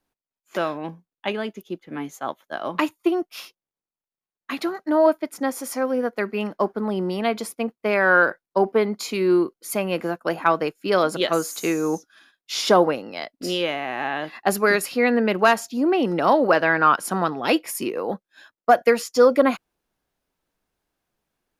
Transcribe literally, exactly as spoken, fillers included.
So I like to keep to myself, though. I think I don't know if it's necessarily that they're being openly mean. I just think they're open to saying exactly how they feel as opposed to Yes. showing it. Yeah. As whereas here in the Midwest, you may know whether or not someone likes you, but they're still going to